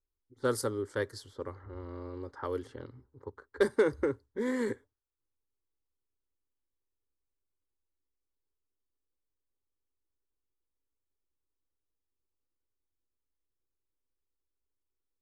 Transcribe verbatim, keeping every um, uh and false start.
مسلسل فاكس بصراحة، آه، ما تحاولش يعني فكك.